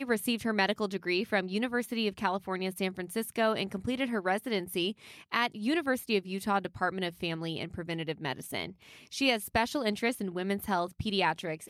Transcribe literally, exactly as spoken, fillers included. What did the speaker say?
received her medical degree from University of California, San Francisco, and completed her residency at University of Utah Department of Family and Preventative Medicine. She has special interests in women's health, pediatrics,